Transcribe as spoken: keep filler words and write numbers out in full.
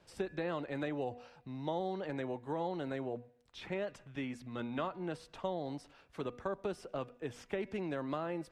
sit down and they will moan and they will groan and they will chant these monotonous tones for the purpose of escaping their mind's